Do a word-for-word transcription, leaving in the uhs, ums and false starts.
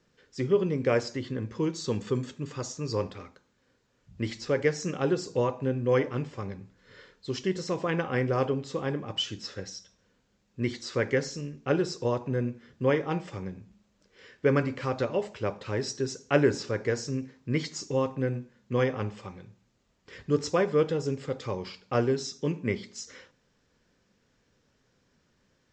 Sie hören den geistlichen Impuls zum fünften Fastensonntag. Nichts vergessen, alles ordnen, neu anfangen. So steht es auf einer Einladung zu einem Abschiedsfest. Nichts vergessen, alles ordnen, neu anfangen. Wenn man die Karte aufklappt, heißt es alles vergessen, nichts ordnen, neu anfangen. Nur zwei Wörter sind vertauscht, alles und nichts.